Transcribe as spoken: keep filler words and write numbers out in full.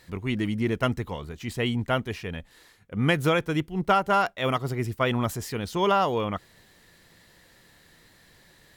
per cui devi dire tante cose, ci sei in tante scene. Mezz'oretta di puntata è una cosa che si fa in una sessione sola o è una...